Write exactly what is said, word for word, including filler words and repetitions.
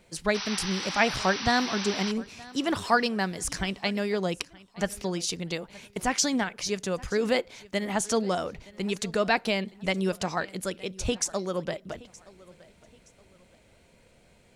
write them to me. If I heart them or do anything, even hearting them is kind, I know you're like, that's the least you can do. It's actually not, because you have to approve it, then it has to load, then you have to go back in, then you have to heart. It's like, it takes a little bit, but